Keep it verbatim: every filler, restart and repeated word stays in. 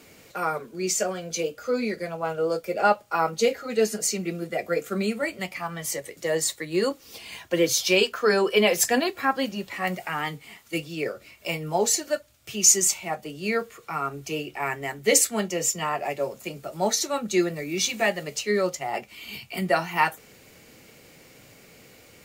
um, reselling J. Crew, you're going to want to look it up. Um, J. Crew doesn't seem to move that great for me. Write in the comments if it does for you. But it's J. Crew, and it's going to probably depend on the year. And most of the pieces have the year um, date on them. This one does not, I don't think, but most of them do, and they're usually by the material tag, and they'll have